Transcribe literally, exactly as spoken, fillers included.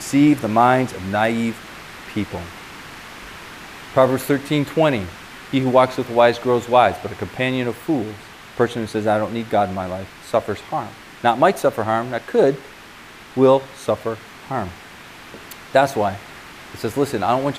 deceive the minds of naive people. Proverbs thirteen twenty. He who walks with the wise grows wise, but a companion of fools, a person who says, I don't need God in my life, suffers harm. Not might suffer harm, not could, will suffer harm. That's why it says, listen, I don't want you